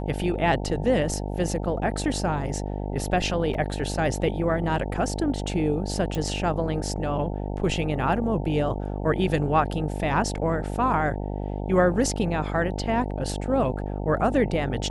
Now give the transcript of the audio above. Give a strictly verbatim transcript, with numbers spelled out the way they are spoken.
If you add to this physical exercise, especially exercise that you are not accustomed to, such as shoveling snow, pushing an automobile, or even walking fast or far, you are risking a heart attack, a stroke, or other damage